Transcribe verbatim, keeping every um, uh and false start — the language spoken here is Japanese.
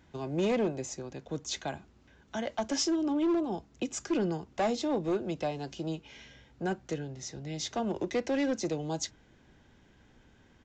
のが見えるんですよね、こっちから。あれ、私の飲み物いつ来るの、大丈夫みたいな気になってるんですよね。しかも受け取り口でお待ち